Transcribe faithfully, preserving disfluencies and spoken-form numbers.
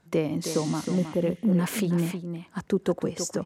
insomma mettere una fine a tutto questo.